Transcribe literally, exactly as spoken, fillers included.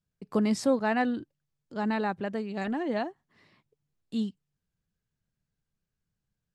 con eso gana, l- gana la plata que gana, ¿ya? Y